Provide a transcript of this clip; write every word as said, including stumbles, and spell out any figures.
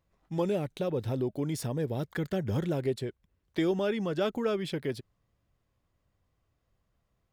મને આટલા બધા લોકોની સામે વાત કરતાં ડર લાગે છે. તેઓ મારી મજાક ઉડાવી શકે છે.